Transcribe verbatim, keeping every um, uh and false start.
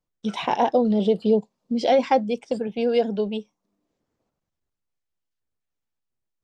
يتحققوا من الريفيو، مش اي حد يكتب ريفيو ياخدوا بيه.